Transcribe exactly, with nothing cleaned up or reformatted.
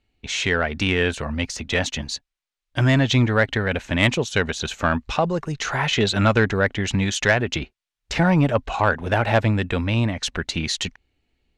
share ideas, or make suggestions. A managing director at a financial services firm publicly trashes another director's new strategy, tearing it apart without having the domain expertise to